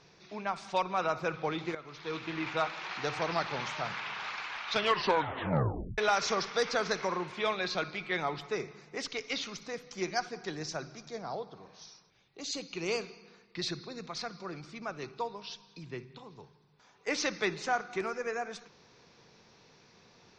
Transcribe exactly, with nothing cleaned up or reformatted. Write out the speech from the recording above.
una forma de hacer política que usted utiliza de forma constante. Señor Sánchez. Que las sospechas de corrupción le salpiquen a usted. Es que es usted quien hace que le salpiquen a otros. Ese creer que se puede pasar por encima de todos y de todo. Ese pensar que no debe dar